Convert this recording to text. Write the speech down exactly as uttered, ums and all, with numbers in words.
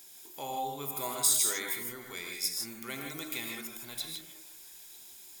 all who have gone astray from your ways, and bring them again with penitent